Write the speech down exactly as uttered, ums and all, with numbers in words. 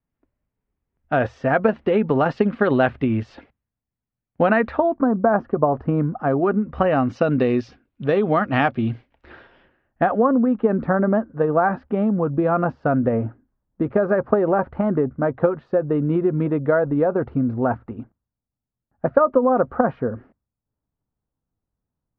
A Sabbath day blessing for lefties. When I told my basketball team I wouldn't play on Sundays, they weren't happy. At one weekend tournament, the last game would be on a Sunday. Because I play left-handed, my coach said they needed me to guard the other team's lefty. I felt a lot of pressure.